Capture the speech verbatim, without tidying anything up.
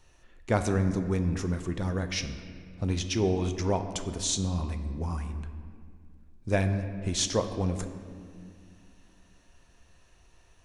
gathering the wind from every direction, and his jaws dropped with a snarling whine. Then he struck one of the